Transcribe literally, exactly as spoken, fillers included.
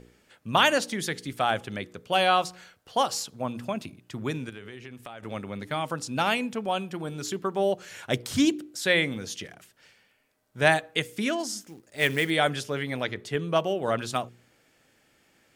Minus two sixty-five to make the playoffs, plus one twenty to win the division, five to one to win the conference, nine to one to win the Super Bowl. I keep saying this, Jeff, that it feels, and maybe I'm just living in like a Tim bubble where I'm just not